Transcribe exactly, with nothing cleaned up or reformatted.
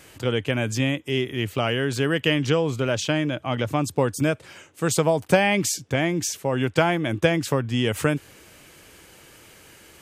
entre le Canadien et les Flyers. Eric Angels de la chaîne anglophone Sportsnet. First of all, thanks, thanks for your time and thanks for the uh, friend.